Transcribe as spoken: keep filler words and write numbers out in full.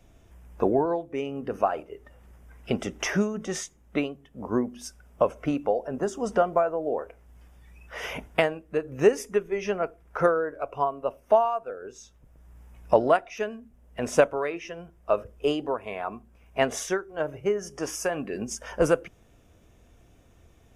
The world being divided into two distinct groups of people, and this was done by the Lord. And that this division occurred upon the Father's election and separation of Abraham and certain of his descendants as a